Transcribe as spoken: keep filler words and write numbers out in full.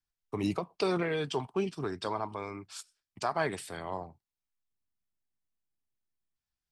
그럼 이것들을 좀 포인트로 일정을 한번 짜봐야겠어요.